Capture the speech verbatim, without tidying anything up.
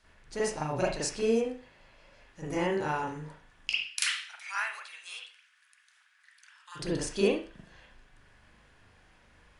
Just uh, wet your skin, and then um, apply what you need onto the skin.